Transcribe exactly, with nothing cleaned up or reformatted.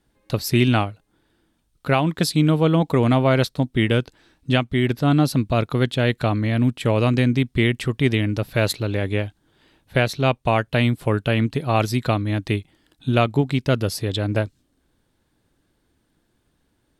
ਤਫਸੀਲ ਨਾਲ। Crown casino ਵੱਲੋਂ corona virus ਤੋਂ ਪੀੜਤ ਜਾਂ ਪੀੜਤਾਂ ਨਾਲ ਸੰਪਰਕ ਵਿੱਚ ਆਏ ਕਾਮਿਆਂ ਨੂੰ ਚੌਦਾਂ ਦਿਨ ਦੀ ਪੇਡ ਛੁੱਟੀ ਦੇਣ ਦਾ ਫੈਸਲਾ ਲਿਆ ਗਿਆ। ਫੈਸਲਾ ਪਾਰਟ ਟਾਈਮ, ਫੁੱਲ ਟਾਈਮ ਅਤੇ ਆਰਜ਼ੀ ਕਾਮਿਆਂ 'ਤੇ ਲਾਗੂ ਕੀਤਾ ਦੱਸਿਆ ਜਾਂਦਾ।